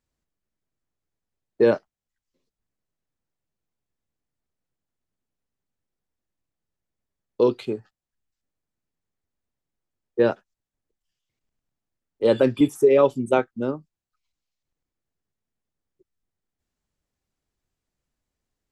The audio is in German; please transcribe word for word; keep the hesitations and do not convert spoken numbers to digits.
Ja, okay. Ja. Ja, dann geht's dir eher auf den Sack, ne?